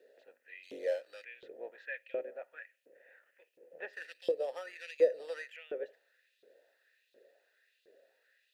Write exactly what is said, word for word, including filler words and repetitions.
of the uh, lorries will be safeguarded that way. But this is the point though, how are you going to get lorry drivers